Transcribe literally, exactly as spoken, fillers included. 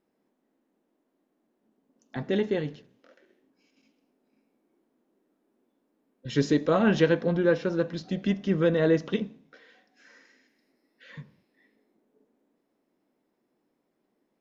Un téléphérique. Je sais pas, j'ai répondu la chose la plus stupide qui me venait à l'esprit.